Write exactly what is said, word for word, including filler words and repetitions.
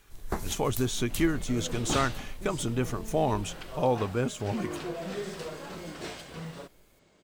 As far as this security is concerned, it comes in different forms, all the best for me.